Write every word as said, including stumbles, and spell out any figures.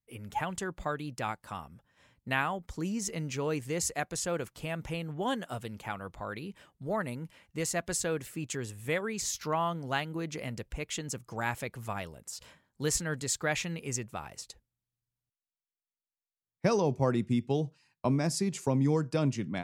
encounter party dot com. Now, please enjoy this episode of Campaign one of Encounter Party. Warning, this episode features very strong language and depictions of graphic violence. Listener discretion is advised. Hello, party people. A message from your dungeon master.